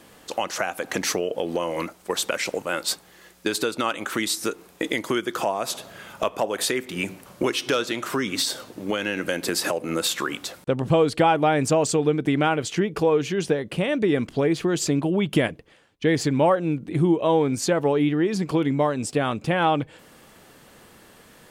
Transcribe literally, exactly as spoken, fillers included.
on traffic control alone for special events. This does not increase the, include the cost of public safety, which does increase when an event is held in the street. The proposed guidelines also limit the amount of street closures that can be in place for a single weekend. Jason Martin, who owns several eateries, including Martin's Downtown,